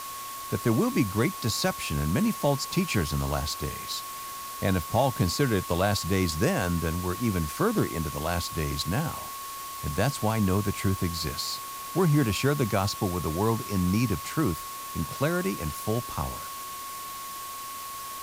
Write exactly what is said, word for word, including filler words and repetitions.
that there will be great deception and many false teachers in the last days. And if Paul considered it the last days then, then we're even further into the last days now. And that's why Know the Truth exists. We're here to share the gospel with a world in need of truth, in clarity and full power.